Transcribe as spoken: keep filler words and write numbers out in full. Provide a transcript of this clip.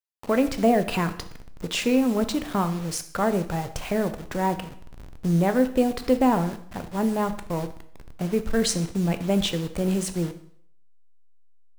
According to their account, the tree on which it hung was guarded by a terrible dragon, who never failed to devour, at one mouthful, every person who might venture within his reach.